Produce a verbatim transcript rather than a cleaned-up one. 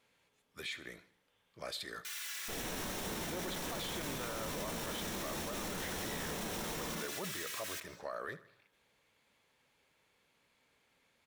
the shooting last year. There was a question, uh, a lot of questions about whether there should be, whether there would be a public inquiry